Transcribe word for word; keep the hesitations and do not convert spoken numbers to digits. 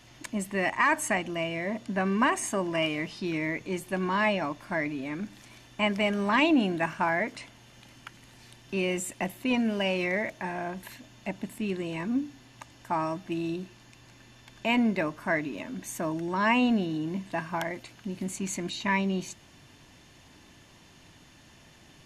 is the outside layer. The muscle layer here is the myocardium. And then lining the heart is a thin layer of epithelium called the endocardium. So lining the heart, you can see some shiny